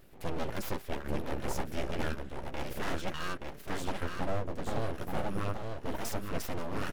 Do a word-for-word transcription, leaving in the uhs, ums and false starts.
فللأسف يعني للأسف دي هنا فاجعة فاجعة بتصير أثرها للأسف لسنوات